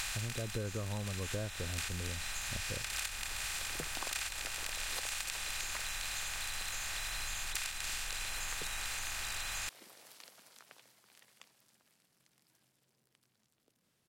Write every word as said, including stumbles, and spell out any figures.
I think I'd better go home and look after Antonia. That's it.